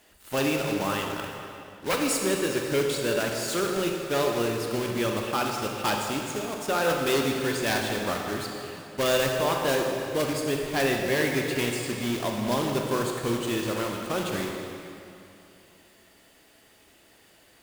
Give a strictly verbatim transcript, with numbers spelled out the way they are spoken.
Fighting a lion. Lovie Smith is a coach that I certainly felt was going to be on the hottest of hot seats, outside of maybe Chris Ash at Rutgers. But I thought that Lovie Smith had a very good chance to be among the first coaches around the country